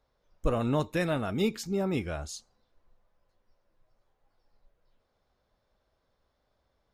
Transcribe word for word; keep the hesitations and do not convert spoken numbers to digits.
Però no tenen amics ni amigues.